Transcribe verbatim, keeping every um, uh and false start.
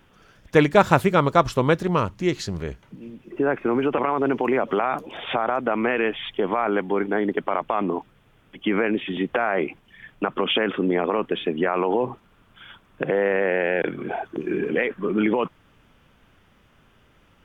Τελικά χαθήκαμε κάπου στο μέτρημα. Τι έχει συμβεί? Κοιτάξτε, νομίζω τα πράγματα είναι πολύ απλά. σαράντα μέρες και βάλε, μπορεί να είναι και παραπάνω. Η κυβέρνηση ζητάει να προσέλθουν οι αγρότες σε διάλογο. Ε, ε, λιγότερο